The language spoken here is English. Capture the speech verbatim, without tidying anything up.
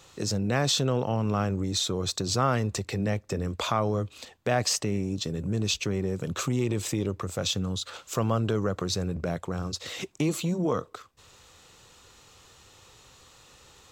is a national online resource designed to connect and empower backstage and administrative and creative theater professionals from underrepresented backgrounds. If you work